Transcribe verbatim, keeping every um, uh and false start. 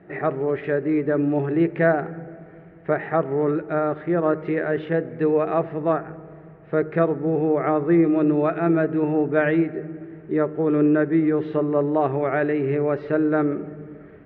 الحر شديدا مهلكا، فحر الآخرة أشد وأفظع، فكربه عظيم وأمده بعيد. يقول النبي صلى الله عليه وسلم: